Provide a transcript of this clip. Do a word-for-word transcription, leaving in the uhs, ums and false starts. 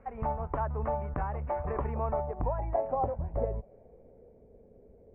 In uno stato militare reprimono che fuori dal coro chiedi